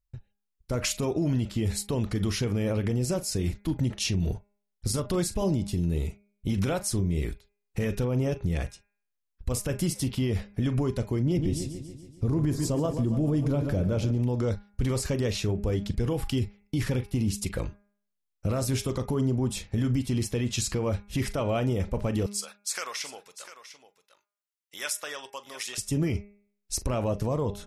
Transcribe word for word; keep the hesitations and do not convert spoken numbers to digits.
Так что умники с тонкой душевной организацией тут ни к чему. Зато исполнительные и драться умеют, этого не отнять. По статистике, любой такой непись рубит в салат любого игрока, даже немного превосходящего по экипировке и характеристикам. Разве что какой-нибудь любитель исторического фехтования попадется с хорошим опытом. Я стоял у подножья стены, справа от ворот,